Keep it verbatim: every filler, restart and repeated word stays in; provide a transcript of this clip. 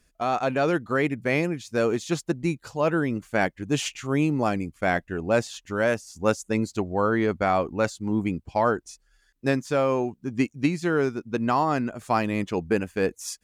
Uh, another great advantage, though, is just the decluttering factor, the streamlining factor, less stress, less things to worry about, less moving parts. And so the, these are the, the non-financial benefits